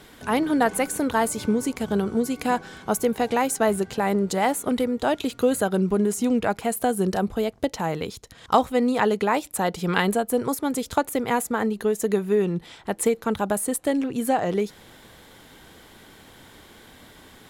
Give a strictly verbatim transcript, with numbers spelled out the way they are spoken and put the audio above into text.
hundertsechsunddreißig Musikerinnen und Musiker aus dem vergleichsweise kleinen Jazz- und dem deutlich größeren Bundesjugendorchester sind am Projekt beteiligt. Auch wenn nie alle gleichzeitig im Einsatz sind, muss man sich trotzdem erstmal an die Größe gewöhnen, erzählt Kontrabassistin Luisa Oellich.